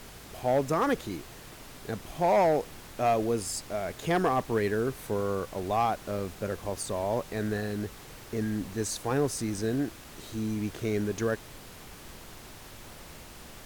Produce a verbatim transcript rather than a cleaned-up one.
Paul Donachie. Now, Paul uh, was a camera operator for a lot of Better Call Saul, and then in this final season, he became the direct